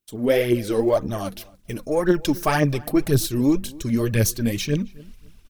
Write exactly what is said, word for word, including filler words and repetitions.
Waze or whatnot, in order to find the quickest route to your destination,